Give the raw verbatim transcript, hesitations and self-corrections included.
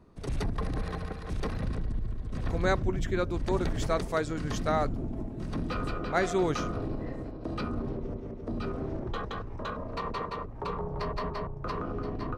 Como é a política adotora que o Estado faz hoje no Estado. Mas hoje,